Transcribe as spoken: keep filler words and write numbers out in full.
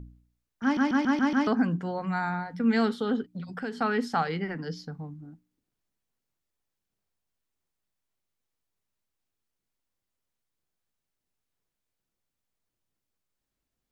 啊啊啊啊！有很多吗？就没有说是游客稍微少一点的时候吗？